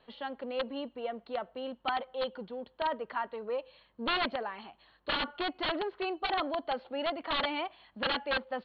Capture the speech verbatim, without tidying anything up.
शंक ने भी पीएम की अपील पर एकजुटता दिखाते हुए दिए जलाए हैं। तो आपके टेलीविजन स्क्रीन पर हम वो तस्वीरें दिखा रहे हैं, जरा तेज